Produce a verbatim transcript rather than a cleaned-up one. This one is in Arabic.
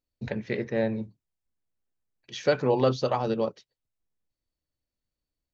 كان في ايه تاني؟ مش فاكر والله بصراحة دلوقتي.